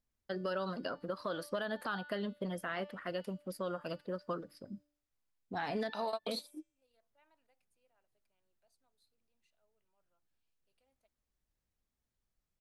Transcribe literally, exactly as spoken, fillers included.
البرامج او كده خالص، ولا نطلع نتكلم في نزاعات وحاجات انفصال وحاجات كده خالص يعني. مع ان انا هو بصي، شايف- هي بتعمل ده كتير على فكرة، يعني بسمة بوسيل دي مش أول مرة. هي كانت